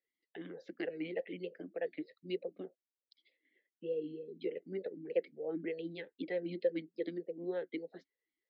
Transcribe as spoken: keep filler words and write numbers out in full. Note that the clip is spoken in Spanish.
a sacar a Billy de la clínica para que se comía papá. Y ahí yo le comento como que tengo hambre, niña, y también yo también, yo también tengo, tengo fastidio.